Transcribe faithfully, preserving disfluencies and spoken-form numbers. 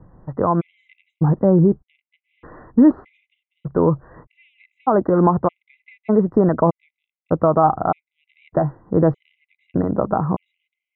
om että ei hip. Nyt tuu. Oli kyllä mahtava. Enkä sit siinä kohdassa tuota itse itse niin tota